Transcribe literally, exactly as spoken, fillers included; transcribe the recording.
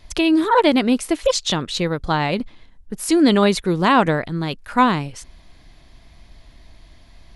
"It's getting hot and it makes the fish jump," she replied. But soon the noise grew louder and like cries.